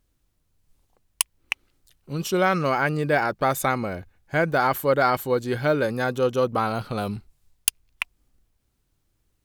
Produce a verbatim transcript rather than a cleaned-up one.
Ŋutsu la nɔ anyi ɖe akpasa me heda afɔ ɖe afɔ dzi hele nyadzɔdzɔgbalẽ xlẽm.